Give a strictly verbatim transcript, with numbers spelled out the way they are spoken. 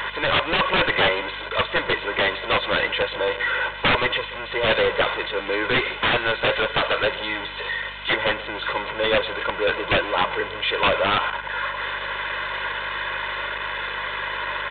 For me, I've not played the games, I've seen bits of the games, but not something that interests me. But I'm interested to see how they adapt it to a movie, and as I said, the fact that they've used Jim Henson's company, obviously the company that did like Labyrinth and shit like that.